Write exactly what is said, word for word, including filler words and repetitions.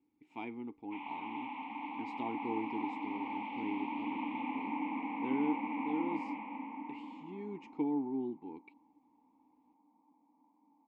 a five hundred point army and start going to the store and play with other people. There, there was a huge core rule book